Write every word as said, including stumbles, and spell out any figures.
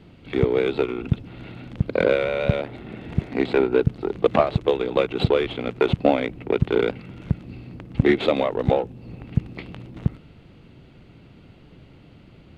A few is that uh, he said that the possibility of legislation at this point would uh, be somewhat remote.